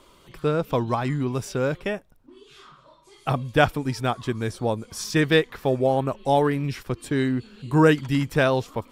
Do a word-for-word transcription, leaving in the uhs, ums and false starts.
There for Rhyula Circuit. I'm definitely snatching this one. Civic for one, orange for two. Great details for